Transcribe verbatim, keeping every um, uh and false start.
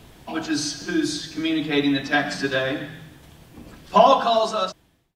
which is who's communicating the text today, Paul calls us